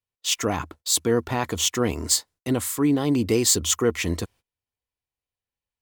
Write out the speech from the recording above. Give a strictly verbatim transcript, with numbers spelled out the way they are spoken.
strap, spare pack of strings, and a free ninety day subscription to